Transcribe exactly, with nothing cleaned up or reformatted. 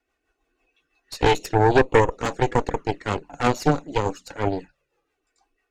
Se distribuye por África tropical, Asia y Australia.